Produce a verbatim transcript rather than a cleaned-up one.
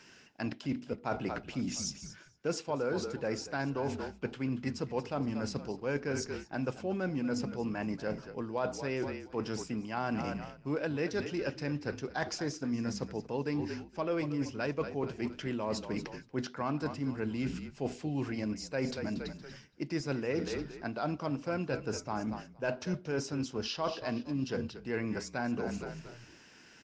and keep the public peace. This follows today's standoff between Ditsobotla municipal workers and the former municipal manager, Olwatse Bojosinyane, who allegedly attempted to access the municipal building following his Labour Court victory last week, which granted him relief for full reinstatement. It is alleged and unconfirmed at this time that two persons were shot and injured during the standoff.